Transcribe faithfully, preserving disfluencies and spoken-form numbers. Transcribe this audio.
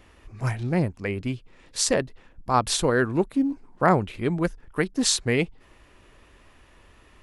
My landlady, said Bob Sawyer, looking round him with great dismay.